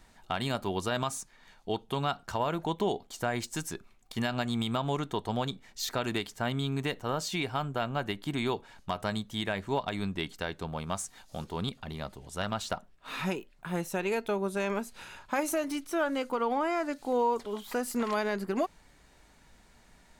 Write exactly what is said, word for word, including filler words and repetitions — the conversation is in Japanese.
ありがとうございます。夫が変わることを期待しつつ、気長に見守るとともに、叱るべきタイミングで正しい判断ができるよう、マタニティライフを歩んでいきたいと思います。本当にありがとうございました。はい。林さん、ありがとうございます。林さん、実はね、これオンエアでこう、お伝えするのもあれなんですけども、